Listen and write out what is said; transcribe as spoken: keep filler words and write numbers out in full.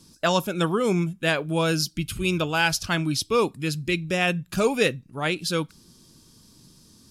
elephant in the room that was between the last time we spoke, this big bad COVID, right? So